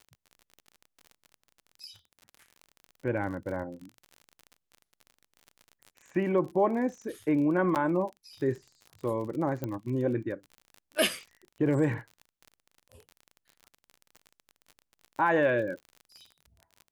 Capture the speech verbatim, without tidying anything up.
Espérame, espérame. Si lo pones en una mano, te sobre... No, ese no, ni yo le entiendo. Quiero ver. Ah, ya, ya, ya.